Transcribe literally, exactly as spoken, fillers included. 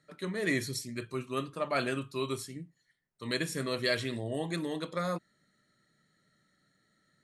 que eu mereço, assim, depois do ano trabalhando todo, assim, tô merecendo uma viagem longa e longa pra